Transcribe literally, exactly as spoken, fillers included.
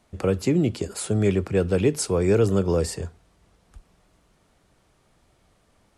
Противники сумели преодолеть свои разногласия.